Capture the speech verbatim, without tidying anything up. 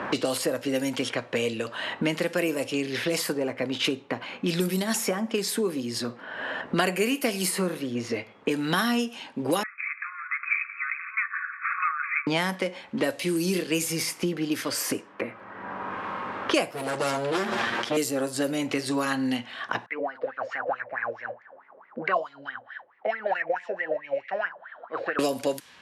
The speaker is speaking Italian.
Si tolse rapidamente il cappello, mentre pareva che il riflesso della camicetta illuminasse anche il suo viso. Margherita gli sorrise e mai guadagnate da più irresistibili fossette. «Chi è quella donna?» chiese rozzamente Zuanne, appena oltrepassata la casa. «Donna, è una ragazza della mia età», osservò un po'